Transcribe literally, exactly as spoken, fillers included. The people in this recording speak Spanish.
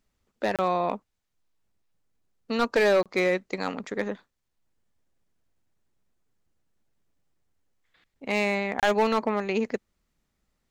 pero no creo que tenga mucho que hacer. Eh, alguno, como le dije, que